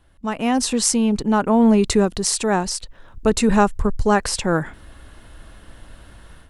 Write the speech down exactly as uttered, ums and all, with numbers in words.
My answer seemed not only to have distressed, but to have perplexed her.